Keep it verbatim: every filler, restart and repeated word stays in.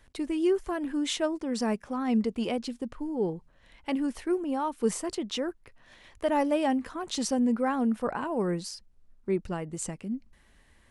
to the youth on whose shoulders I climbed at the edge of the pool, and who threw me off with such a jerk that I lay unconscious on the ground for hours," replied the second.